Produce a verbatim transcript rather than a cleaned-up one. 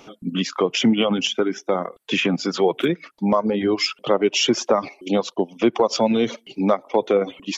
blisko trzy miliony czterysta tysięcy złotych. Mamy już prawie trzysta wniosków wypłaconych na kwotę blisko